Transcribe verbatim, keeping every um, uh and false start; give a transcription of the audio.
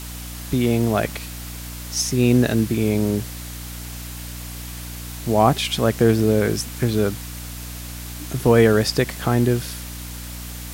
being like seen and being watched. Like there's a there's a voyeuristic kind of